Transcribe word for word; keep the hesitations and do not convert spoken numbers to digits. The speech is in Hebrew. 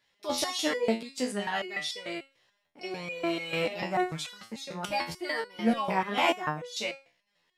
את רוצה שאני אגיד שזה הרגע ש... רגע, אני משכחת שמות. קפטן אמריקה. לא, רגע, ש...